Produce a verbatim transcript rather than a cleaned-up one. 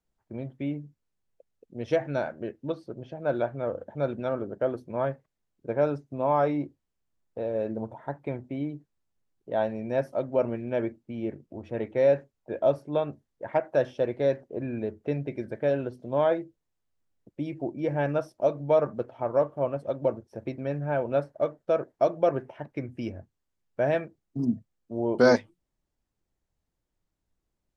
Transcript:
مين فيه؟ مش احنا بص، مش احنا اللي احنا احنا اللي بنعمل الذكاء الاصطناعي. الذكاء الاصطناعي آه، اللي متحكم فيه يعني ناس اكبر مننا بكتير، وشركات اصلا. حتى الشركات اللي بتنتج الذكاء الاصطناعي في فوقيها ناس اكبر بتحركها، وناس اكبر بتستفيد منها، وناس اكتر اكبر بتتحكم فيها. فاهم؟ مم. و... و... فاهم.